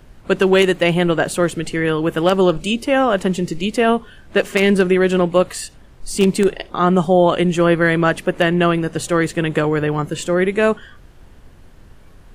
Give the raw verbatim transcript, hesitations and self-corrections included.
but the way that they handle that source material with a level of detail, attention to detail, that fans of the original books seem to, on the whole, enjoy very much, but then knowing that the story's going to go where they want the story to go.